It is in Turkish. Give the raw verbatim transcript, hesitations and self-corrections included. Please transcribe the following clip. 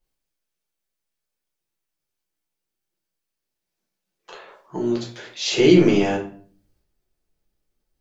Anladım. Şey mi yani?